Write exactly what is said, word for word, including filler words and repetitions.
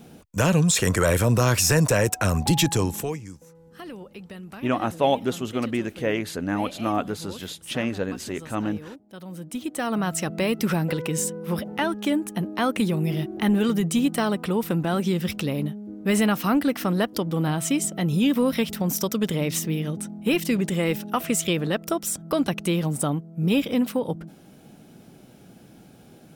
Daarom schenken wij vandaag zendtijd aan Digital for Youth. Hallo, ik ben Barbara. You know, I thought this was going to be the case and now it's not. This has just changed. I didn't see it coming. Dat onze digitale maatschappij toegankelijk is voor elk kind en elke jongere en willen de digitale kloof in België verkleinen. Wij zijn afhankelijk van laptopdonaties en hiervoor richten we ons tot de bedrijfswereld. Heeft uw bedrijf afgeschreven laptops? Contacteer ons dan. Meer info op